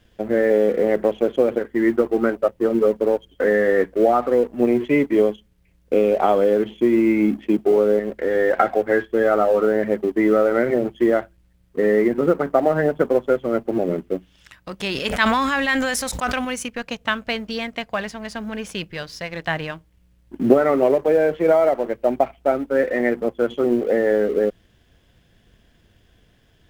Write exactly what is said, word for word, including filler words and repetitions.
eh, en el proceso de recibir documentación de otros eh, cuatro municipios, eh, a ver si, si pueden eh, acogerse a la orden ejecutiva de emergencia. Eh, y entonces pues estamos en ese proceso en estos momentos. Ok, estamos hablando de esos cuatro municipios que están pendientes. ¿Cuáles son esos municipios, secretario? Bueno, no lo voy a decir ahora porque están bastante en el proceso eh, de